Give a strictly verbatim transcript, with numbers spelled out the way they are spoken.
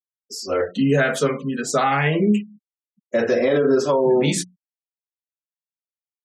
Sir. Do you have something for me to sign? At the end of this whole...